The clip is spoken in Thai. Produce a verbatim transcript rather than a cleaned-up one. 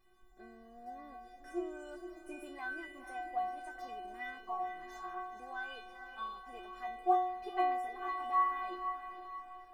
อืมคือจริงๆแล้วเนี่ยคุณเจควรที่จะคลีนหน้าก่อนนะคะด้วยผลิตภัณฑ์พวกที่เป็นไมเซล่าก็ได้